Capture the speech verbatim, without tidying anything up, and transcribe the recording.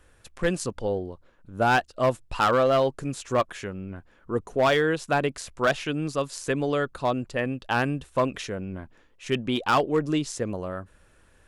principle, that of parallel construction, requires that expressions of similar content and function should be outwardly similar.